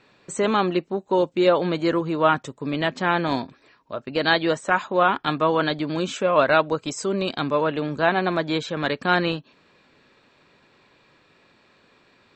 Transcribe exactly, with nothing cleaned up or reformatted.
Sema mlipuko pia umejeruhi watu kumi na tano. Wapiganaji wa Sahwa ambao wanajumuishwa Waarabu wa Kisuni ambao waliungana na majeshi ya Marekani